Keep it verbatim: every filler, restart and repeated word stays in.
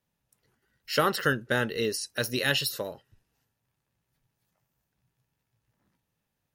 Sean's current band is As the Ashes Fall.